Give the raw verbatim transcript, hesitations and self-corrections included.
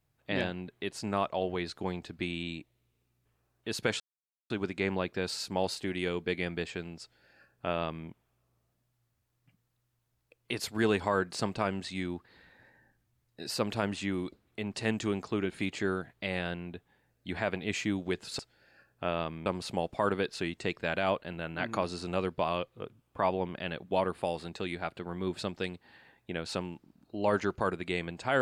And yeah. it's not always going to be, especially with a game like this, small studio, big ambitions. Um, it's really hard. Sometimes you, sometimes you intend to include a feature and you have an issue with um, some small part of it, so you take that out, and then that mm-hmm. causes another bo- problem, and it waterfalls until you have to remove something, you know, some larger part of the game entirely.